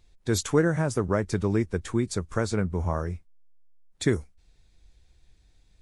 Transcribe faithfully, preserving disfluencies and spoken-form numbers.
Does Twitter has the right to delete the tweets of President Buhari? two.